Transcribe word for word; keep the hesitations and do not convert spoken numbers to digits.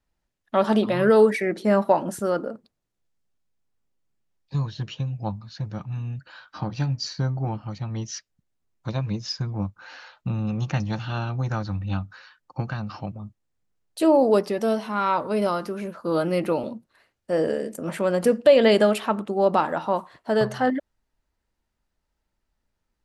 然后它里边啊，肉是偏黄色的。肉是偏黄色的，嗯，好像吃过，好像没吃，好像没吃过。嗯，你感觉它味道怎么样？口感好吗？就我觉得它味道就是和那种，呃，怎么说呢，就贝类都差不多吧。然后它的它嗯